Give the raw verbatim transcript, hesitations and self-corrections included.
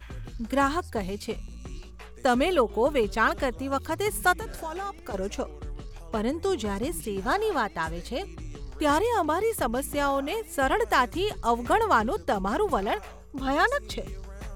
ગ્રાહક કહે છે, તમે લોકો વેચાણ કરતી વખતે સતત ફોલો અપ કરો છો, પરંતુ જ્યારે સેવાની વાત આવે છે, ત્યારે અમારી સમસ્યાઓને સરળતાથી અવગણવાનું તમારું વલણ ભયાનક છે.